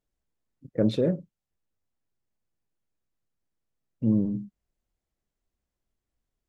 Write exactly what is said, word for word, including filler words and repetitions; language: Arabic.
كانش ايه؟ مم.